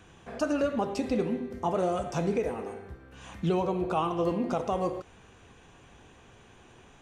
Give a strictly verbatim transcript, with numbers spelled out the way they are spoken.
കഷ്ടതയുടെ മധ്യത്തിലും അവർ ധനികരാണ്. ലോകം കാണുന്നതും കർത്താവ്